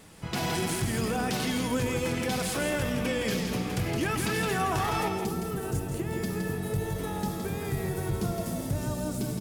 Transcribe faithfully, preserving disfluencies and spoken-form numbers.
You feel like you ain't got a friend, babe. You feel your heart is caving in, baby, but now is the